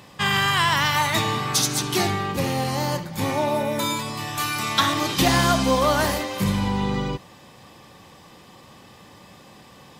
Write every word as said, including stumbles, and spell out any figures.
Just to get back home, I'm a cowboy.